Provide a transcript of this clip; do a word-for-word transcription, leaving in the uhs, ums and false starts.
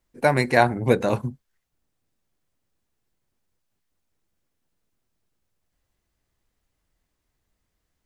इतना मैं क्या हूँ बताओ।